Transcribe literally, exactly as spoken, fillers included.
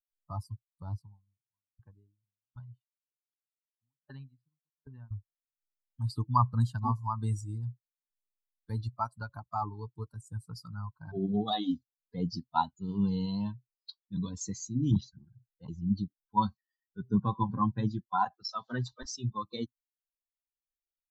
Faço, faço uma brincadeirinha, mas além disso eu não tô fazendo. Mas tô com uma prancha nova, uma B Z. Pé de pato da Capa-Lua, pô, tá sensacional, cara. Pô, aí, pé de pato é... O negócio é sinistro, mano. Pezinho de... Pô, eu tô pra comprar um pé de pato só pra, tipo assim, qualquer...